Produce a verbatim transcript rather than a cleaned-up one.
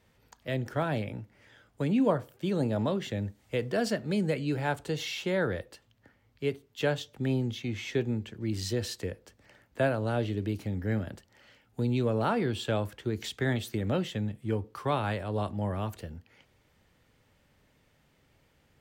And crying. When you are feeling emotion, it doesn't mean that you have to share it. It just means you shouldn't resist it. That allows you to be congruent. When you allow yourself to experience the emotion, you'll cry a lot more often.